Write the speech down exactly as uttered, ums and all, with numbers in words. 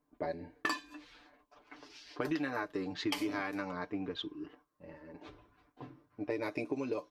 pan. Pwede na nating silbihan ng ating gasol. Ayan. Hintayin natin kumulo.